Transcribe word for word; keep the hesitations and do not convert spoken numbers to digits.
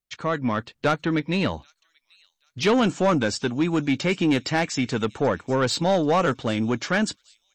card marked Doctor McNeil. Joe informed us that we would be taking a taxi to the port where a small waterplane would transport